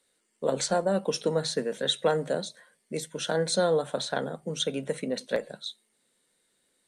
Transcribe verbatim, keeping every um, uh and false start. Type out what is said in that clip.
L'alçada acostuma a ser de tres plantes, disposant-se en la façana un seguit de finestretes.